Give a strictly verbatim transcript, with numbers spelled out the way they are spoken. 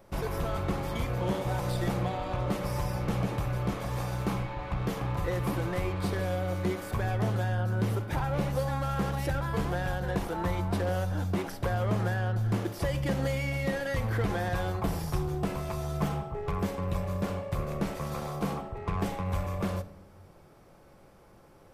It's the nature, the experiment, it's the patterns of my temperament. It's the nature, the experiment, it's taking me in increments.